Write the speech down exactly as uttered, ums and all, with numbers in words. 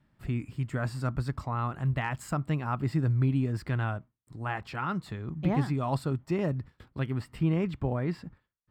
He he dresses up as a clown, and that's something obviously the media is gonna latch onto because yeah. he also did, like, it was teenage boys.